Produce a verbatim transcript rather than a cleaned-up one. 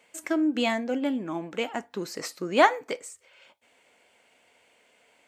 cambiándole el nombre a tus estudiantes.